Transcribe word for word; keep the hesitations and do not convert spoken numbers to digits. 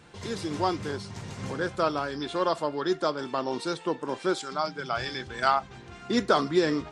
Y sin guantes, por esta la emisora favorita del baloncesto profesional de la N B A y también